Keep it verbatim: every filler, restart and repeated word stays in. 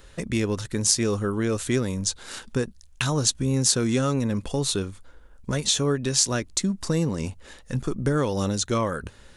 might be able to conceal her real feelings, but Alice, being so young and impulsive, might show her dislike too plainly and put Beryl on his guard.